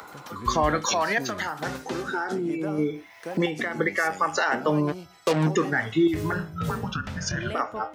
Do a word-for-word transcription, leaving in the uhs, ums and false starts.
ขอขอเนี่ยสอบถามนะคุณลูกค้ามีมีการบริการความสะอาดตรงตรงจุดไหนที่มันควรจะพิเศษหรือเปล่าครับ